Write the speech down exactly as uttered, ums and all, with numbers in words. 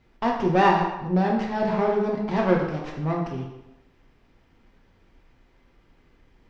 After that, the man tried harder than ever to catch the monkey.